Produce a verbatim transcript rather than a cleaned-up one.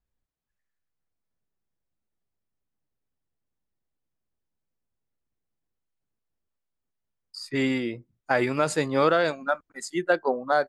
Sí, hay una señora en una mesita con una